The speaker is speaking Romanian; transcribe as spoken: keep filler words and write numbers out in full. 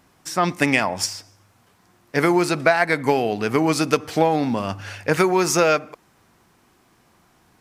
something else. If it was a bag of gold, if it was a diploma, if it was a